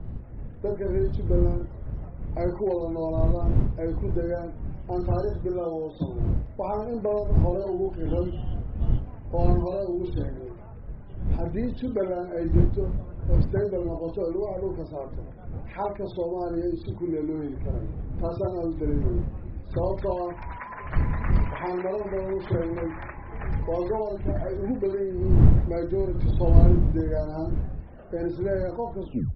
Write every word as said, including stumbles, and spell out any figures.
dadka reer Jubbaland ay ku wada noolaadaan ay ku degaan aan taariikh bilow oo soo waxaan in badan hore ugu qiray oo aan hore ugu sheegay haddii Jubbaland ay jirto oo stable noqoto oo wax loo ka saarto xalka Soomaaliya isu ku leeyahay karay taasana u dareemay sababtoo waxaan marar badan u sheegnay waa gobolka ay ugu badan yihiin majority Soomaali deegaanahan ee isleeyahay qofka